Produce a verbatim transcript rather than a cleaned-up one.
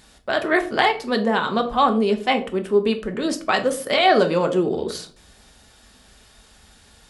But reflect, madame, upon the effect which will be produced by the sale of your jewels.